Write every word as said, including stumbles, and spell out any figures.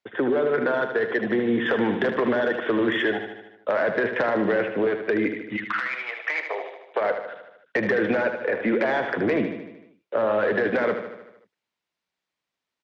As to whether or not there can be some diplomatic solution uh, at this time rests with the Ukrainian people, but it does not, if you ask me, uh, it does not